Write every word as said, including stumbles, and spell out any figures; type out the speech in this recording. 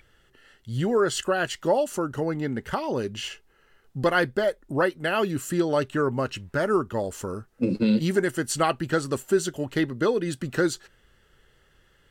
You were a scratch golfer going into college, but I bet right now you feel like you're a much better golfer, mm-hmm. even if it's not because of the physical capabilities, because